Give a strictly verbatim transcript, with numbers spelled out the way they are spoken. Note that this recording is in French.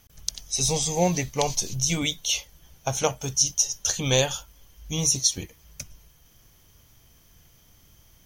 Ce sont souvent des plantes dioïques, à fleurs petites, trimères, unisexuées.